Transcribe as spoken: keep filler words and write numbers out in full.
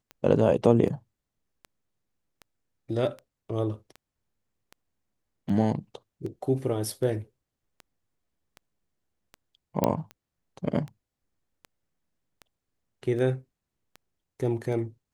بلدها إيطاليا. لا، غلط. أمال. الكوبرا اسباني. اه. تمام. كده كم كم؟